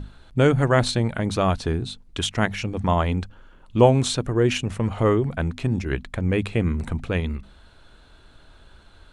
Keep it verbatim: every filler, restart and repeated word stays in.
No harassing anxieties, distraction of mind, long separation from home and kindred can make him complain.